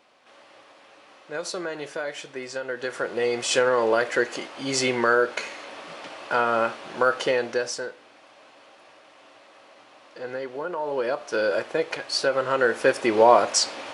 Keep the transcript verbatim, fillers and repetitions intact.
They also manufactured these under different names: General Electric, Easy Merc, uh, Mercandescent, and they went all the way up to, I think, seven hundred fifty watts.